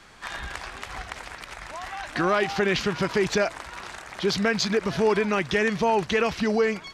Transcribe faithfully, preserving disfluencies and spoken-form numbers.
Great finish from Fifita. Just mentioned it before, didn't I? Get involved, get off your wing.